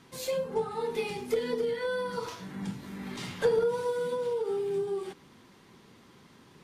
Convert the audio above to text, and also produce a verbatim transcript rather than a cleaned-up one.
She wanted to do. Ooh.